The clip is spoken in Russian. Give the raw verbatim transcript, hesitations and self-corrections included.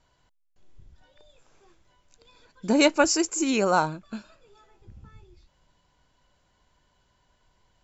да я пошутила